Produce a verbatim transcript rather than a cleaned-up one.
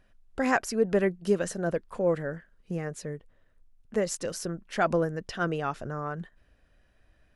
"Perhaps you had better give us another quarter," he answered. "There's still some trouble in the tummy off and on."